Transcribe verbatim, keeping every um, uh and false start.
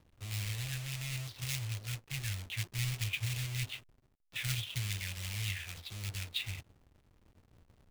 واقعا لحظت دیدم که او دچار یک ترس و نگرانی هرزه در چه